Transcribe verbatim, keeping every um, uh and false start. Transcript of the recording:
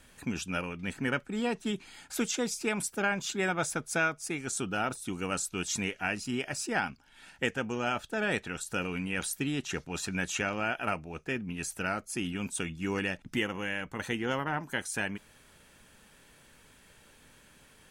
международных мероприятий с участием стран-членов Ассоциации государств Юго-Восточной Азии АСЕАН. Это была вторая трехсторонняя встреча после начала работы администрации Юн Сок-гёля. Первая проходила в рамках саммита